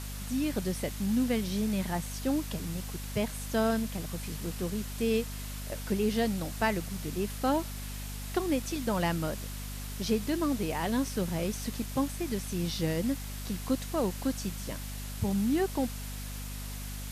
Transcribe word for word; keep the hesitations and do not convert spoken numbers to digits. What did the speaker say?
dire de cette nouvelle génération qu'elle n'écoute personne, qu'elle refuse l'autorité, euh, que les jeunes n'ont pas le goût de l'effort. Qu'en est-il dans la mode? J'ai demandé à Alain Soreille ce qu'il pensait de ces jeunes qu'il côtoie au quotidien pour mieux comprendre